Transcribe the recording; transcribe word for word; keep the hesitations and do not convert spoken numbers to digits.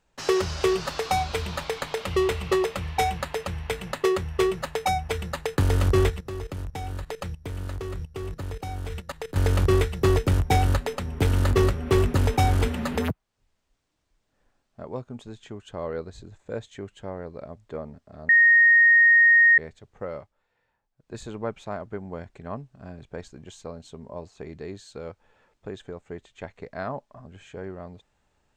Uh, welcome to the tutorial. This is the first tutorial that I've done on Creator Pro. This is a website I've been working on. Uh, it's basically just selling some old C Ds, so please feel free to check it out. I'll just show you around the